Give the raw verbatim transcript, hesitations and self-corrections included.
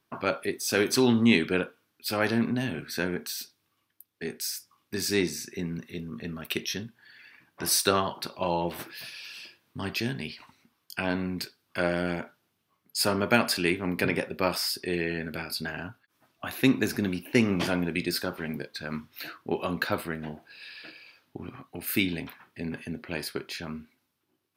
but it's so it's all new. But so I don't know. So it's it's this is in in in my kitchen, the start of my journey, and uh, so I'm about to leave. I'm going to get the bus in about an hour. I think there's going to be things I'm going to be discovering that, um, or uncovering, or, or or feeling in in the place, which um,